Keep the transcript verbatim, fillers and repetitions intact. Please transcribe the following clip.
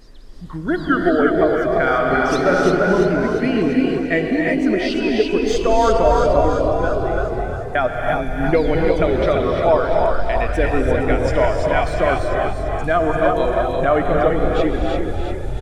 Grifter Boy tells the town it's the best of Smokey McBean, and he makes a machine that puts stars on his belly. Now, no one can tell each other apart, and it's everyone's got stars. Now, stars, stars. Now we're hello. Now he comes up with a machine.